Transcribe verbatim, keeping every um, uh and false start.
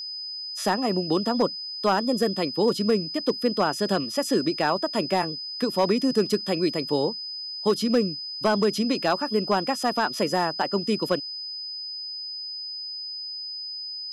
Sáng ngày bốn tháng một, Tòa án Nhân dân Thành phố Hồ Chí Minh tiếp tục phiên tòa sơ thẩm xét xử bị cáo Tất Thành Cang, cựu Phó Bí thư Thường trực Thành ủy Thành phố Hồ Chí Minh và mười chín bị cáo khác liên quan các sai phạm xảy ra tại Công ty Cổ phần